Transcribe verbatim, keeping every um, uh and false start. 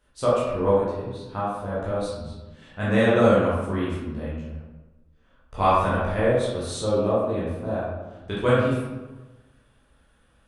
Such prerogatives have fair persons, and they alone are free from danger. Parthenopaeus was so lovely and fair that when he